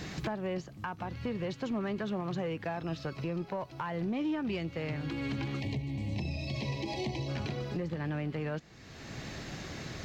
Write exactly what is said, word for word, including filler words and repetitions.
Tardes, a partir de estos momentos vamos a dedicar nuestro tiempo al medio ambiente. Desde la noventa y dos.